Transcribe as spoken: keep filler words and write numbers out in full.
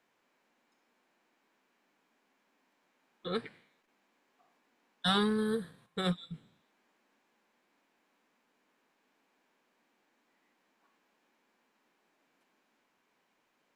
Heeh. Ah, heeh.